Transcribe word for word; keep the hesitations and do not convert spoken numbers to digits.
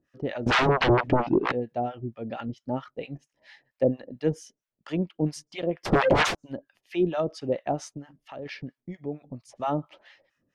Der also, wo du, äh, darüber gar nicht nachdenkst, denn das bringt uns direkt zum ersten Fehler, zu der ersten falschen Übung und zwar